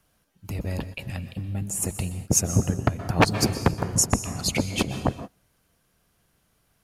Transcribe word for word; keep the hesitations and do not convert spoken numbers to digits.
They were in an immense setting, surrounded by thousands of people speaking a strange language.